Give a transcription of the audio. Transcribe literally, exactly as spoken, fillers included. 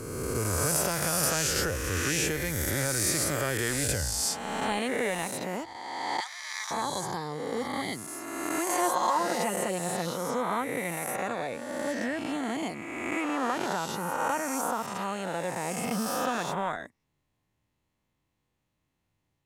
Flash trip for free shipping and three hundred sixty-five day returns. Planning for your next trip? Travel style with Wynn. Wynn has all the jet-setting essentials to honor your next getaway. Like European linen, premium luggage options, buttery soft Italian leather bags, and so much more.